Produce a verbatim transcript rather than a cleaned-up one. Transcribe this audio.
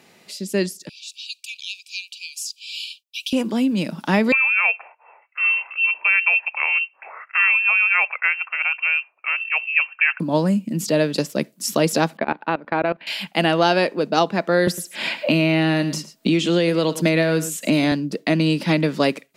She says, I can't blame you. I really guacamole instead of just like sliced avocado. And I love it with bell peppers and usually little tomatoes and any kind of like